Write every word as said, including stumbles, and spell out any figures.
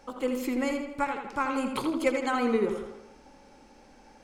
sortait le fumée par, par les trous qu'il y avait dans les murs.